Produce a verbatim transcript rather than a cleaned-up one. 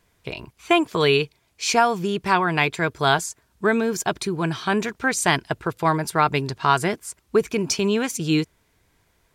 Thankfully, Shell V-Power Nitro Plus removes up to one hundred percent of performance-robbing deposits with continuous use